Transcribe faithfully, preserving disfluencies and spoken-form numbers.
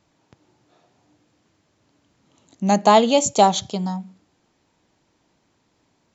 наталья стяжкина